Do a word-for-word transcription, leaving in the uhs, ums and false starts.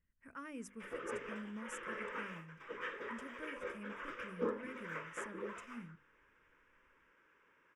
Her eyes were fixed upon the moss-covered ground, and her breath came quickly and irregular, several times.